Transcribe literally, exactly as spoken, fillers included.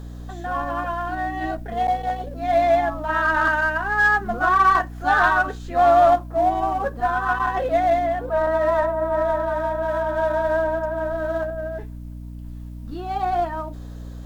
Прийняла младца в щеку дарила.